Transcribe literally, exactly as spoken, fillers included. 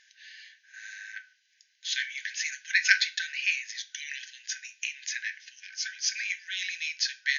So you can see that what it's actually done here is it's gone off onto the internet for that. So suddenly you really need to be